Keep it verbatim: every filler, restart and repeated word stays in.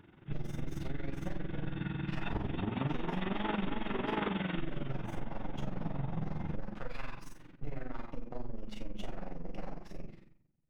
Perhaps they are not the only change Jedi in the galaxy.